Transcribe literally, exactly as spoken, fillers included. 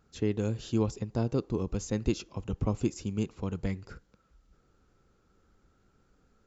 trader, he was entitled to a percentage of the profits he made for the bank.